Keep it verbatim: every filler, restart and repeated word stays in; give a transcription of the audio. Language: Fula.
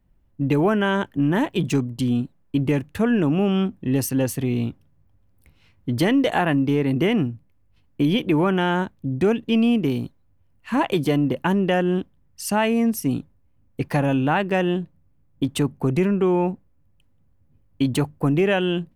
nde wona naa e jobdi e nder tolno mum les lesre. Jannde arandeere nden e yiɗi wona dolɗiniinde haa e jannde anndal sayensi e karallaagal e cokkodirndo e jokkondiral